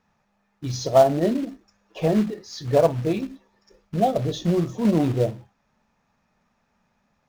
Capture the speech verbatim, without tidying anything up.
Isɣanen kkan-d seg Rebbi neɣ d asnulfu n umdan?